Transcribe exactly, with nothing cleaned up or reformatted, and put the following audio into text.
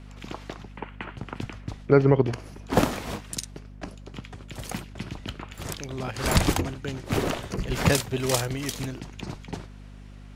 لازم اخده. والله العظيم البنك الكذب الوهمي ابن ال...